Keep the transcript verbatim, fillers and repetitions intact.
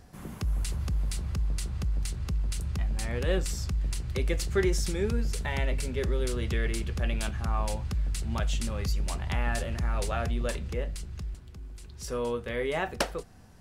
And there it is. It gets pretty smooth, and it can get really, really dirty depending on how much noise you want to add and how loud you let it get. So there you have it.